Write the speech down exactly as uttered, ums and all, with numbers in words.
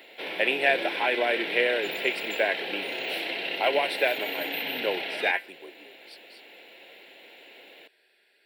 and he had the highlighted hair. It takes me back immediately. I watched that and I'm like, you know exactly what